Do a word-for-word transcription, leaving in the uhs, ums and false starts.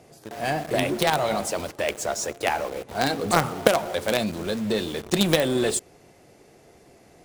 Eh? Beh, è chiaro che non siamo il Texas, è chiaro che... Eh? Ah, però il referendum delle trivelle...